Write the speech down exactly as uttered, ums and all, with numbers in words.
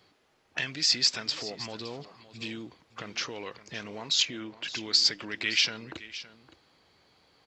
M V C stands for Model View Controller, and wants you to do a segregation